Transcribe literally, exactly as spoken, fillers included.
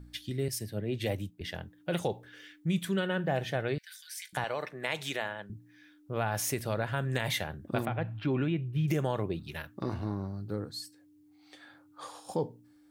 تشکیل ستاره جدید بشن. ولی خب میتونن هم در شرایط خاصی قرار نگیرن و ستاره هم نشن و فقط جلوی دید ما رو بگیرن. آها درست. خب